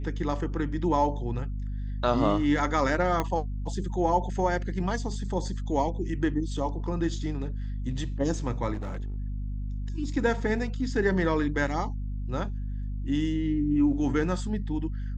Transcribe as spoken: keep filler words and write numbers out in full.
que lá foi proibido o álcool, né? Aham. E a galera falsificou o álcool, foi a época que mais se falsificou álcool e bebeu esse álcool clandestino, né? E de péssima qualidade. Tem uns que defendem que seria melhor liberar, né? E o governo assumir tudo.